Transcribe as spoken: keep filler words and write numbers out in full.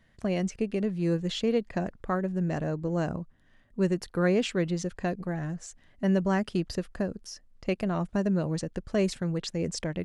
plans he could get a view of the shaded cut part of the meadow below, with its grayish ridges of cut grass and the black heaps of coats, taken off by the mowers at the place from which they had started